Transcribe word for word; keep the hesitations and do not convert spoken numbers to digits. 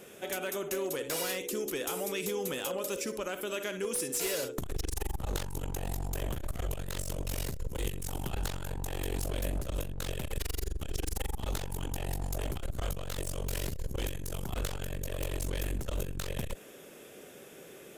I gotta go do it. No, I ain't Cupid, I'm only human. I want the truth, but I feel like a nuisance, yeah. Might just take my life one day. They might cry, but it's okay. Wait until my time is. Wait until it is. Might just take my life one day. They might cry, but it's okay. Wait until my time is. Wait until it is.